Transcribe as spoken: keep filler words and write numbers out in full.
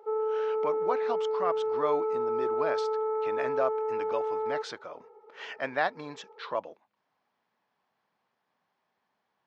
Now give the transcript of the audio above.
But what helps crops grow in the Midwest can end up in the Gulf of Mexico, and that means trouble.